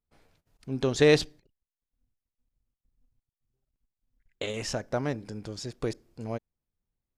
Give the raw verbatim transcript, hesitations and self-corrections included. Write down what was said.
Entonces, exactamente, entonces pues no